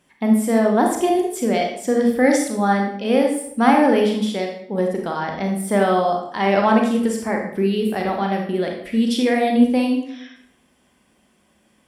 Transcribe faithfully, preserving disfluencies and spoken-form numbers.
And so let's get into it. So the first one is my relationship with God. And so I want to keep this part brief. I don't want to be like preachy or anything.